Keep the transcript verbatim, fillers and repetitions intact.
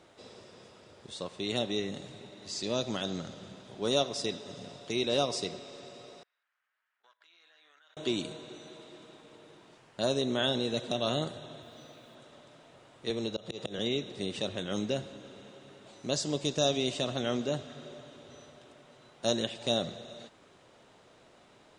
يصفيها بالسواك مع الماء ويغسل، قيل يغسل وقيل ينقي. هذه المعاني ذكرها ابن دقيق العيد في شرح العمدة. ما اسم كتابه شرح العمدة؟ الإحكام.